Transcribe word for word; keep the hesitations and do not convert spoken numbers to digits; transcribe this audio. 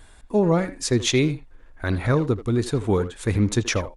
"All right," said she, and held a billet of wood for him to chop.